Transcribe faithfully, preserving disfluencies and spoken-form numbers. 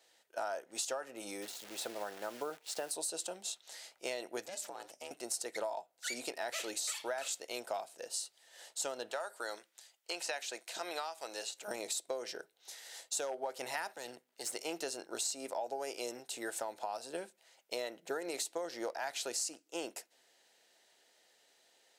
uh, we started to use to do some of our number stencil systems. And with this one, the ink didn't stick at all. So you can actually scratch the ink off this. So in the darkroom, ink's actually coming off on this during exposure. So what can happen is the ink doesn't receive all the way into your film positive, and during the exposure you'll actually see ink